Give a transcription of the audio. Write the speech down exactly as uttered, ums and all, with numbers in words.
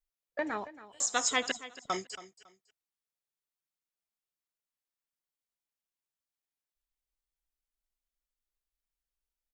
Genau. Das, was halt kommt.